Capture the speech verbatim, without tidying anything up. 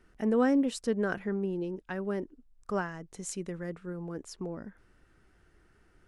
And though I understood not her meaning, I went glad to see the red room once more.